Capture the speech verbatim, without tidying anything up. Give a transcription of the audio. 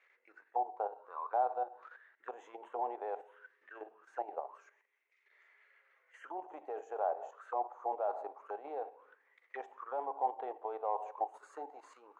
e de Ponta Delgada, dirigindo-se a um universo de cem idosos. Segundo critérios gerais que são aprofundados em portaria, este programa contempla idosos com sessenta e cinco